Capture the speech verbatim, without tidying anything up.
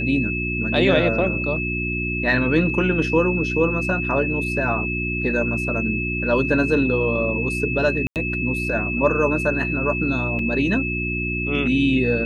مدينة ايوه ايوه مدينة فاهمك اه. يعني ما بين كل مشوار ومشوار مثلا حوالي نص ساعة كده مثلا. لو انت نازل وسط البلد هناك نص ساعة. مرة مثلا احنا رحنا مارينا، أمم. دي